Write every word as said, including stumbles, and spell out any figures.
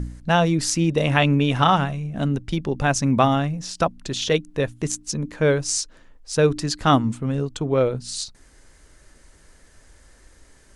Now you see they hang me high, and the people passing by stop to shake their fists and curse, so 'tis come from ill to worse.